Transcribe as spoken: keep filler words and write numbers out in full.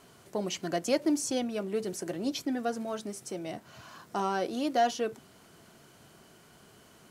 помощь многодетным семьям, людям с ограниченными возможностями и даже